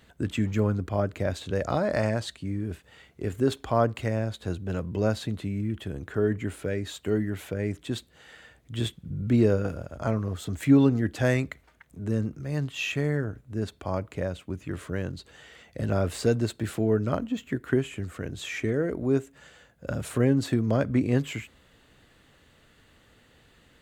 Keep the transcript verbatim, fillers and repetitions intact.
that you joined the podcast today. I ask you if, if this podcast has been a blessing to you, to encourage your faith, stir your faith, just just be a, I don't know, some fuel in your tank, then, man, share this podcast with your friends. And I've said this before, not just your Christian friends. Share it with uh, friends who might be interested